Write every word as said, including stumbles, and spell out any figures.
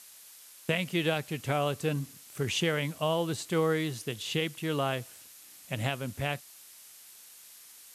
Thank you, Doctor Tarleton, for sharing all the stories that shaped your life and have impacted